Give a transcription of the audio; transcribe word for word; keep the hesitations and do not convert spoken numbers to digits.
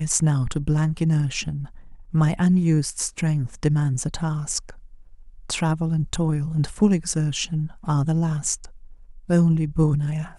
is now to blank inertion. My unused strength demands a task. Travel and toil and full exertion are the last. Only boon I have.